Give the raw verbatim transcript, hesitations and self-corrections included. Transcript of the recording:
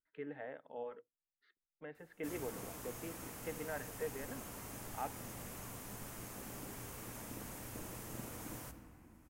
skill है, और मैं इसे स्किल ही बोलूँगा, क्योंकि इसके बिना रहते हुए ना आप